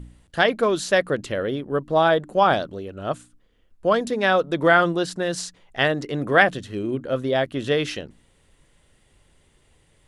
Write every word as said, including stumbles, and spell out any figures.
Tycho's secretary replied quietly enough, pointing out the groundlessness and ingratitude of the accusation.